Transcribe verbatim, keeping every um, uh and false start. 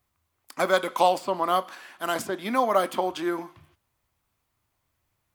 I've had to call someone up, and I said, you know what I told you?